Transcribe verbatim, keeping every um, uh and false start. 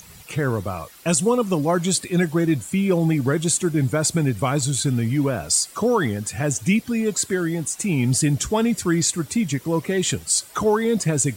care about. As one of the largest integrated fee-only registered investment advisors in the U S, Corient has deeply experienced teams in twenty-three strategic locations. Corient has a